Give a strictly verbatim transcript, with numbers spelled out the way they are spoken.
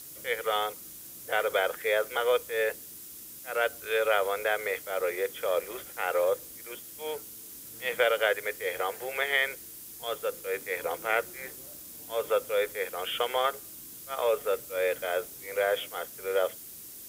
تهران در برخی از مقاطع تردد روان در محورهای چالوس، هرات، پیروزکوه، محور قدیم تهران بومهن، آزادراه تهران پردیس، آزادراه تهران شمال و آزادراه قزوین رشت مسیر رفت